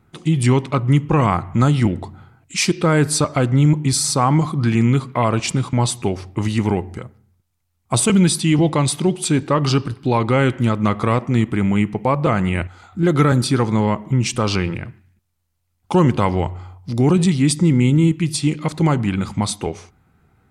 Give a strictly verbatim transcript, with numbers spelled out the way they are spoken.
идет от Днепра на юг и считается одним из самых длинных арочных мостов в Европе. Особенности его конструкции также предполагают неоднократные прямые попадания для гарантированного уничтожения. Кроме того, в городе есть не менее пяти автомобильных мостов.